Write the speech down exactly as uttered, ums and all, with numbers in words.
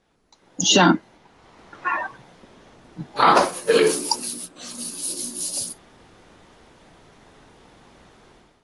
Já. Ah, beleza.